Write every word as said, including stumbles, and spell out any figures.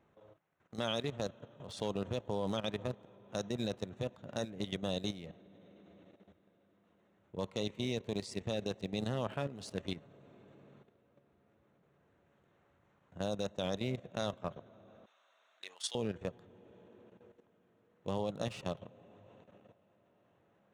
معرفة أصول الفقه ومعرفة أدلة الفقه الإجمالية وكيفية الاستفادة منها وحال المستفيد، هذا تعريف آخر لأصول الفقه وهو الأشهر.